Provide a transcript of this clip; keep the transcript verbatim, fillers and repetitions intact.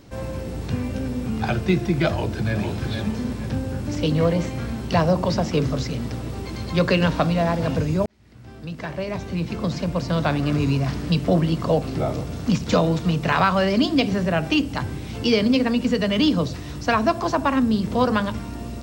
Artística o tener hijos. Señores, las dos cosas cien por ciento. Yo quería una familia larga, pero yo, mi carrera significa un cien por ciento también en mi vida. Mi público, claro. Mis shows, mi trabajo. Desde niña quise ser artista y de niña que también quise tener hijos. O sea, las dos cosas para mí forman